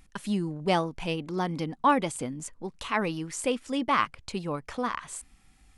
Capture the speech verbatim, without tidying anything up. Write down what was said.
A few well-paid London artisans will carry you safely back to your class.